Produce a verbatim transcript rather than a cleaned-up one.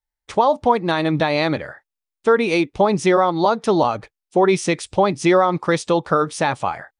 twelve point nine millimeters diameter, thirty-eight point zero millimeters lug to lug, forty-six point zero millimeters crystal curved sapphire.